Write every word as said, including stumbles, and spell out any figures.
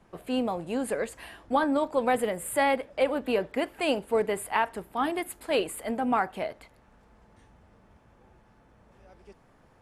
female users. One local resident said it would be a good thing for this app to find its place in the market.